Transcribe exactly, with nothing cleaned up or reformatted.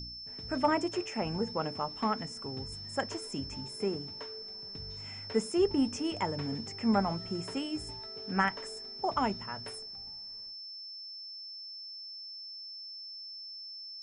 provided you train with one of our partner schools, such as C T C. The C B T element can run on P Cs, Macs or iPads.